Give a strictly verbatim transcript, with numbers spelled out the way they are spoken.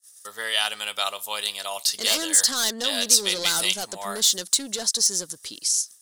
were very adamant about avoiding it altogether. In Hen's time, no meeting was allowed without the permission of two justices of the peace.